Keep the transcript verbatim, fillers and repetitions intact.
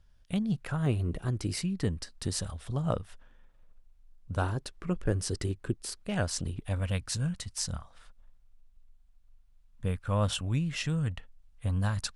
any kind antecedent to self-love, that propensity could scarcely ever exert itself. Because we should, in that